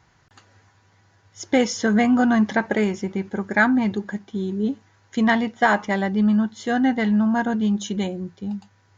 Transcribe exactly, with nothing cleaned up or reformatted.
Spesso vengono intrapresi dei programmi educativi finalizzati alla diminuzione del numero di incidenti.